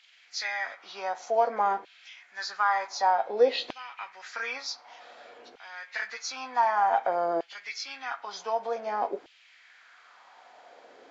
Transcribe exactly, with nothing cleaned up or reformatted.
Це є форма, називається лиштва або фриз. Традиційне, традиційне оздоблення